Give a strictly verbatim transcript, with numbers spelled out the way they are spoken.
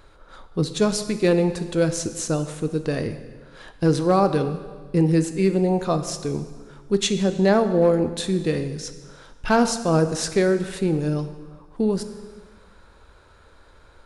was just beginning to dress itself for the day, as Rawdon, in his evening costume, which he had now worn two days, passed by the scared female who was